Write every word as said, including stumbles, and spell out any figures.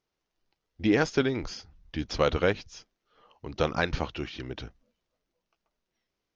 Die erste links, die zweite rechts und dann einfach durch die Mitte.